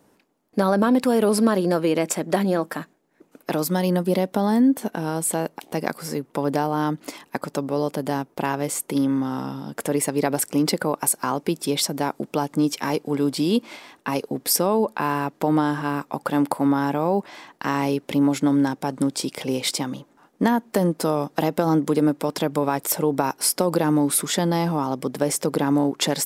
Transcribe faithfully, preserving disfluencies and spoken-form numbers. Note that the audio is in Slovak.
No ale máme tu aj rozmarínový recept. Danielka. Rozmarínový repelent sa, tak ako si povedala, ako to bolo teda práve s tým, ktorý sa vyrába z klinčekov a z Alpy, tiež sa dá uplatniť aj u ľudí, aj u psov a pomáha okrem komárov aj pri možnom napadnutí kliešťami. Na tento repelent budeme potrebovať zhruba sto gramov sušeného alebo dvesto gramov čerstvého